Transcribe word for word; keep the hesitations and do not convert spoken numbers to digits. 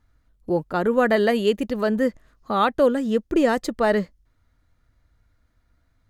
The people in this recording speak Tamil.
உன் கருவாடெல்லாம் ஏத்திட்டு வந்து ஆட்டோலாம் எப்படி ஆச்சு பாரு.